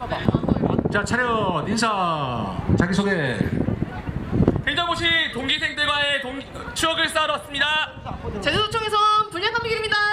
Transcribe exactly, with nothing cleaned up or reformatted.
자, 차렷 인사 자기소개. 행정고시 동기생들과의 동, 추억을 쌓으러 왔습니다. 제주도청에서 분양감독입니다.